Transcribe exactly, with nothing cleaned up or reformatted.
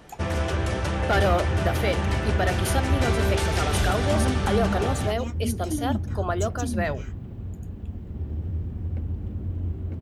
Però, de fet, i per a qui sàpiga els efectes de les causes, allò que no es veu és tan cert com allò que es veu.